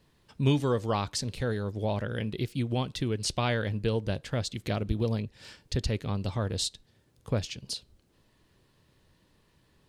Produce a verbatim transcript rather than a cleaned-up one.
mover of rocks and carrier of water. And if you want to inspire and build that trust, you've got to be willing to take on the hardest questions.